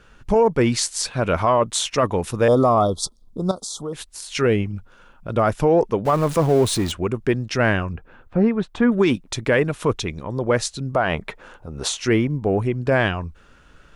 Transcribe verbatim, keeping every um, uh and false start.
Poor beasts had a hard struggle for their lives in that swift stream, and I thought that one of the horses would have been drowned, for he was too weak to gain a footing on the western bank, and the stream bore him down.